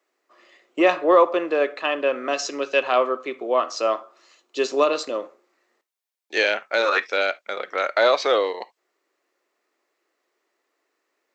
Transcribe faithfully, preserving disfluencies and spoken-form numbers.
Yeah, we're open to kind of messing with it however people want, so just let us know. Yeah, I like that. I like that. I also...